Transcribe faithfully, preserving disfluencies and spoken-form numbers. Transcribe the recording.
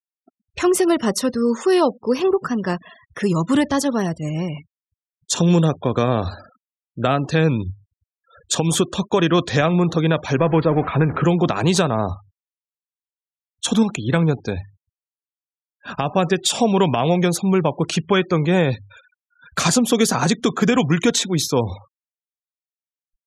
평생을 바쳐도 후회 없고 행복한가 그 여부를 따져봐야 돼. 청문학과가 나한텐 점수 턱걸이로 대학 문턱이나 밟아보자고 가는 그런 곳 아니잖아. 초등학교 일 학년 때 아빠한테 처음으로 망원경 선물 받고 기뻐했던 게 가슴속에서 아직도 그대로 물결치고 있어.